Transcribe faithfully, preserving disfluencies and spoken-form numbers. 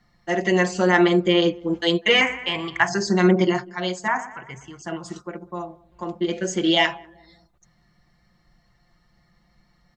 poder tener solamente el punto de interés. En mi caso, solamente las cabezas, porque si usamos el cuerpo completo sería